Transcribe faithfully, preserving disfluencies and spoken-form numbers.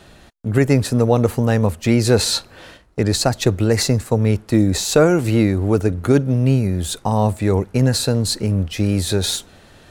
Greetings in the wonderful name of Jesus. It is such a blessing for me to serve you with the good news of your innocence in Jesus.